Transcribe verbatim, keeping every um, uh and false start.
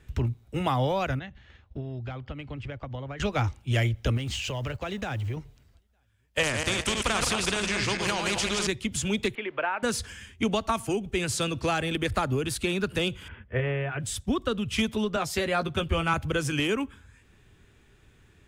por uma hora, né? O Galo também, quando tiver com a bola, vai jogar. E aí também sobra qualidade, viu? É, tem tudo para ser um grande jogo, realmente duas equipes muito equilibradas, e o Botafogo pensando, claro, em Libertadores, que ainda tem é, a disputa do título da Série A do Campeonato Brasileiro.